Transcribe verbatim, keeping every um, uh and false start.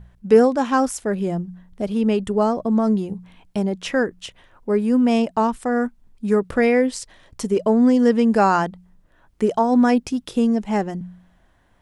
Build a house for him, that he may dwell among you, and a church where you may offer your prayers to the only living God, the Almighty King of heaven.